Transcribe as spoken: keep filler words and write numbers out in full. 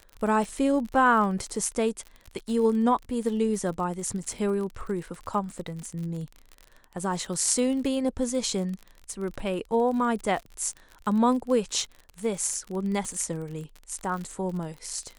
but I feel bound to state that you will not be the loser by this material proof of confidence in me, as I shall soon be in a position to repay all my debts, among which this will necessarily stand foremost.